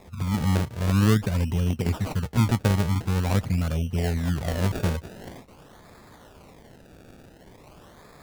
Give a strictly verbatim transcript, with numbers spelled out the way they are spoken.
language on a daily basis, so to integrate it into your life no matter where you are. So